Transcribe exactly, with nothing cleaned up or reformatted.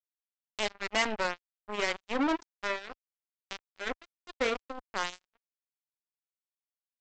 And remember, we are humans first, and perfect observation science